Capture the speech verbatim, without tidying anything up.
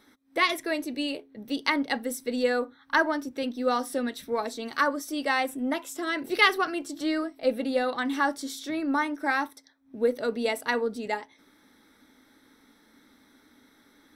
that is going to be the end of this video. I want to thank you all so much for watching. I will see you guys next time. If you guys want me to do a video on how to stream Minecraft with O B S, I will do that.